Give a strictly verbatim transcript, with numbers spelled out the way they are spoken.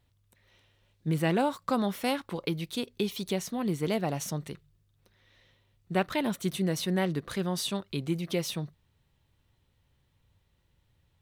Mais alors, comment faire pour éduquer efficacement les élèves à la santé ? D'après l'Institut national de prévention et d'éducation